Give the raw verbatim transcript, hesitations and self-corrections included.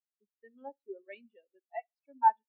is similar to a ranger with extra magical